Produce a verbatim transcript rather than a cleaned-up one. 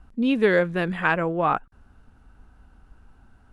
Neither of them had a watch.